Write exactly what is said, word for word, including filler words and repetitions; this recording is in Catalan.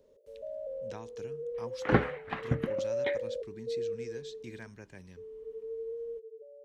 D'altra, Àustria, recolzada per les Províncies Unides i Gran Bretanya.